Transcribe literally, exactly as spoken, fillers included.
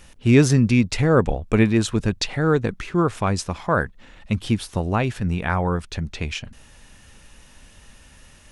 He is indeed terrible, but it is with a terror that purifies the heart and keeps the life in the hour of temptation.